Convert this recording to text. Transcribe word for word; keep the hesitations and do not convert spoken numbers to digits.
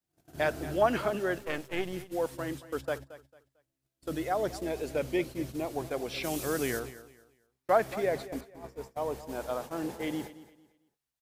at one hundred eighty-four frames per second. So the AlexNet is that big, huge network that was shown earlier. DrivePX can process AlexNet at one hundred eighty